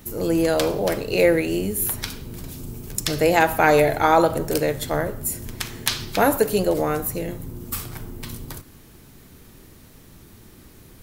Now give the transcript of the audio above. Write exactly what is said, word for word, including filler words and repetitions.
Leo or an Aries, if they have fire all up and through their charts. Why is the King of Wands here?